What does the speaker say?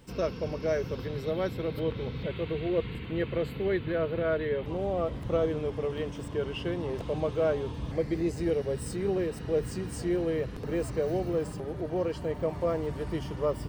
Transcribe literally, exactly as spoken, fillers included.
Так помогают организовать работу. Этот год непростой для аграриев, но правильные управленческие решения помогают мобилизировать силы, сплотить силы. Брестская область в уборочной кампании две тысячи двадцать